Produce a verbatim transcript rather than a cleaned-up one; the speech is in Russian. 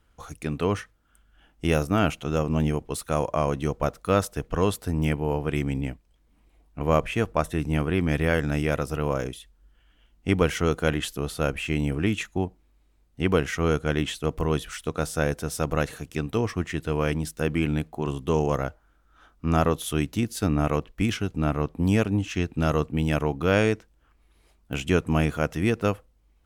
Хакинтош. Я знаю, что давно не выпускал аудиоподкасты, просто не было времени. Вообще, в последнее время реально я разрываюсь. И большое количество сообщений в личку, и большое количество просьб, что касается собрать Хакинтош, учитывая нестабильный курс доллара. Народ суетится, народ пишет, народ нервничает, народ меня ругает, ждет моих ответов.